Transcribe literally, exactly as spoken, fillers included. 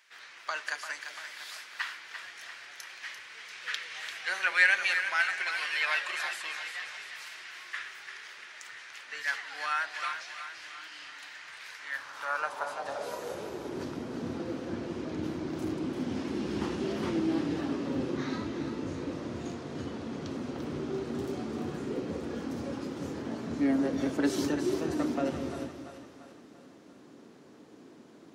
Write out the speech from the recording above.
Para el café. Yo se lo voy a dar a mi hermano que le lleva al Cruz Azul. De Irapuato. Y todas las pasadas. Miren, el fresco está padre.